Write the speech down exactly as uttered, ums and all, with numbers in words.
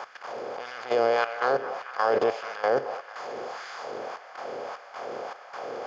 Interview editor, our addition there.